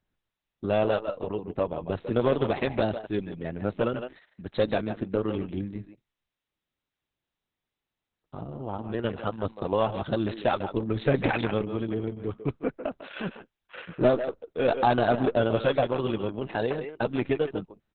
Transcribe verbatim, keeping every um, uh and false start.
لا لا لا اوروبي طبعا، بس انا برضه بحب اقسمهم. يعني مثلا بتشجع مين في الدوري الانجليزي؟ اه وعمنا محمد صلاح مخلي الشعب كله يشجع ليفربول اليومين دول. لا انا قبل، انا بشجع برضه ليفربول حاليا. قبل كده كنت